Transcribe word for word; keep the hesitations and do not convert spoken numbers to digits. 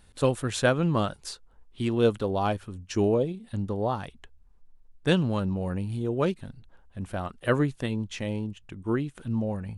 So for seven months he lived a life of joy and delight. Then one morning he awakened and found everything changed to grief and mourning.